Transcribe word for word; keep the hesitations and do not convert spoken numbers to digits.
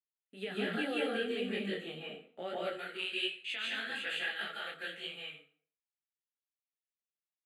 یہاں کی عورتیں محنتی ہیں اور مردیں شانہ بشانہ کام کرتی ہیں۔